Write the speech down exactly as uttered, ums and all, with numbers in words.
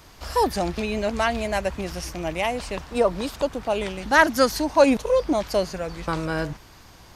Chodzą i normalnie nawet nie zastanawiają się. I ognisko tu palili. Bardzo sucho i trudno, co zrobić. Mamy